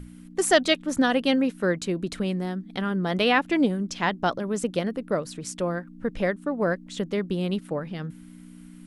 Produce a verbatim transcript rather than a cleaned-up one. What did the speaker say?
The subject was not again referred to between them, and on Monday afternoon, Tad Butler was again at the grocery store, prepared for work should there be any for him.